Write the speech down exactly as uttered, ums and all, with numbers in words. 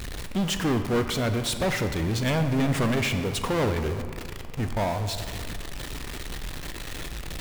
Each group works at its specialties and the information that's correlated. He paused.